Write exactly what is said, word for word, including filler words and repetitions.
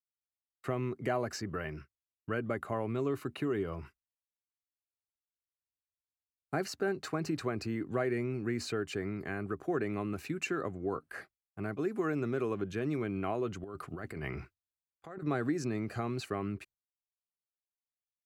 From Galaxy Brain, read by Carl Miller for Curio. I've spent twenty twenty writing, researching, and reporting on the future of work, and I believe we're in the middle of a genuine knowledge work reckoning. Part of my reasoning comes from